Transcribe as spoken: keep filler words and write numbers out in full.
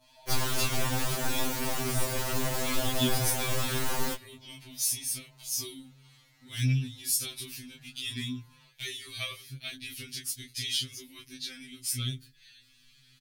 So when you start off in the beginning, you have uh, different expectations of what the journey looks like.